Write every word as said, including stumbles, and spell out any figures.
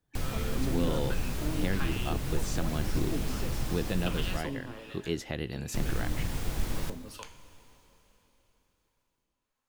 will pair you up with someone who, with another rider who is headed in the same direction.